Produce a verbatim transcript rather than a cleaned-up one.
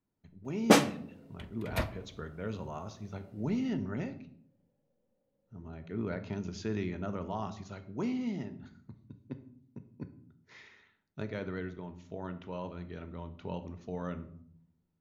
Win. I'm like, ooh, at Pittsburgh, there's a loss. He's like, win, Rick. I'm like, ooh, at Kansas City, another loss. He's like, win. That guy, the Raiders going four and twelve, and again, I'm going twelve and four, and